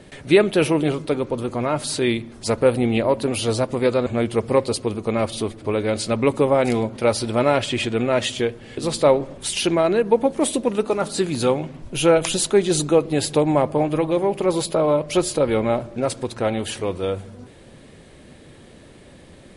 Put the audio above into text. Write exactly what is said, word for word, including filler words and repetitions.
Wiem też również od tego podwykonawcy i zapewni mnie o tym, że zapowiadany na jutro protest podwykonawców polegający na blokowaniu trasy dwanaście, siedemnaście został wstrzymany, bo po prostu podwykonawcy widzą, że wszystko idzie zgodnie z tą mapą drogową, która została przedstawiona na spotkaniu w środę.